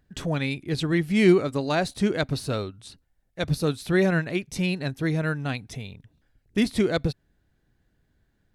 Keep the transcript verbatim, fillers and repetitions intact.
twenty is a review of the last two episodes, episodes three hundred eighteen and three hundred nineteen. These two episodes